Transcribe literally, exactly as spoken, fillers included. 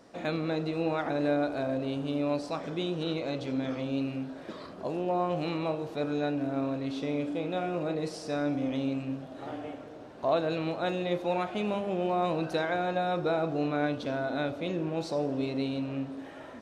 محمد وعلى آله وصحبه أجمعين. اللهم اغفر لنا ولشيخنا وللسامعين. قال المؤلف رحمه الله تعالى: باب ما جاء في المصورين.